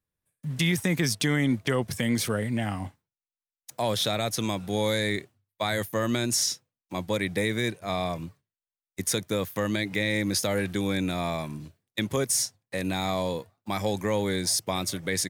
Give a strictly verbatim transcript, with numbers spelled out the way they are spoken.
do you think is doing dope things right now? Oh, shout out to my boy Fire Ferments, my buddy David. Um, he took the ferment game and started doing um, inputs, and now my whole grow is sponsored basically